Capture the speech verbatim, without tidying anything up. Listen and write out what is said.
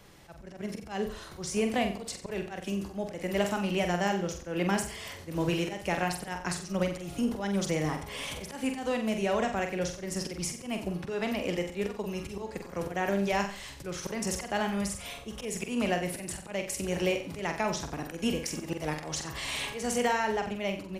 La puerta principal o si entra en coche por el parking, como pretende la familia, dada los problemas de movilidad que arrastra a sus noventa y cinco años de edad. Está citado en media hora para que los forenses le visiten y comprueben el deterioro cognitivo que corroboraron ya los forenses catalanes y que esgrime la defensa para eximirle de la causa, para pedir eximirle de la causa. Esa será la primera incógnita